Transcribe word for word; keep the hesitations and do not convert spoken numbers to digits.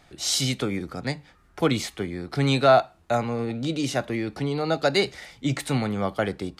市というかね、ポリスという国が、あの、ギリシャという国の中でいくつもに分かれていて、